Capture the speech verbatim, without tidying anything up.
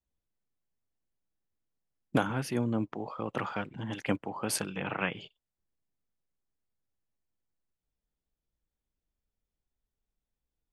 Ajá, sí, uno empuja, otro jala. El que empuja es el de rey.